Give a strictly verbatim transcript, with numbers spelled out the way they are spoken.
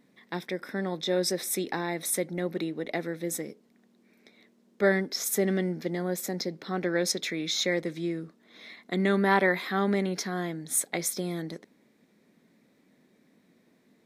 after Colonel Joseph C. Ives said nobody would ever visit. Burnt, cinnamon, vanilla-scented ponderosa trees share the view, and no matter how many times I stand